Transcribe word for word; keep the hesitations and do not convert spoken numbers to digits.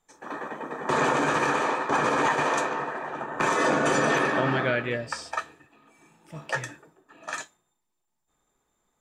Oh my god, yes. Fuck yeah.